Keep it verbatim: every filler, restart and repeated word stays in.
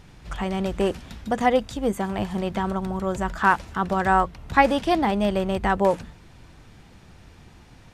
Klainani te bathari kibizang nai hani damrong mong roja kha aborok phaide khe nainai leinai tabuk